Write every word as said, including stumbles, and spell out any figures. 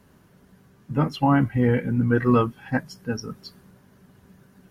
That's why I'm here in the middle of het desert.